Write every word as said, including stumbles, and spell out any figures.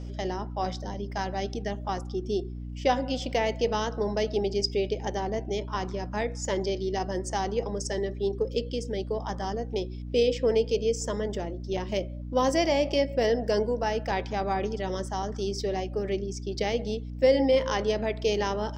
के खिलाफ फौजदारी कार्रवाई की दरख्वास्त की थी। शाह की शिकायत के बाद मुंबई की मजिस्ट्रेट अदालत ने आलिया भट्ट, संजय लीला भंसाली और मुसन्निफीन को इक्कीस मई को अदालत में पेश होने के लिए समन जारी किया है। वाज़ेह रहे कि फिल्म गंगूबाई काठियावाड़ी रवां साल तीस जुलाई को रिलीज की जाएगी। फिल्म में आलिया भट्ट के अलावा